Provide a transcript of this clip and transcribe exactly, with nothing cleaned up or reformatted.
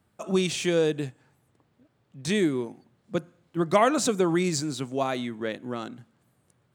we should do. But regardless of the reasons of why you run,